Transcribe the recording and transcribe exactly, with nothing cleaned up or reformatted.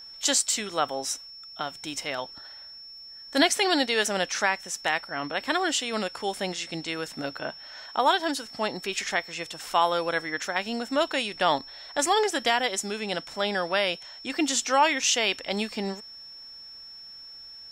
just two levels of detail. The next thing I'm going to do is I'm going to track this background, but I kind of want to show you one of the cool things you can do with Mocha. A lot of times with point and feature trackers you have to follow whatever you're tracking. With Mocha you don't. As long as the data is moving in a planar way, you can just draw your shape and you can